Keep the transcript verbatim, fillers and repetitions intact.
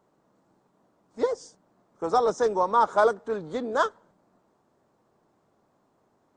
Yes, because Allah is saying, وَمَا خَلَقْتُ الْجِنَّ